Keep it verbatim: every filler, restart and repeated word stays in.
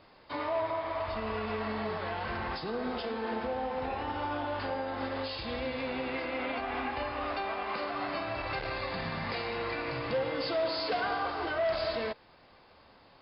分手伤了谁？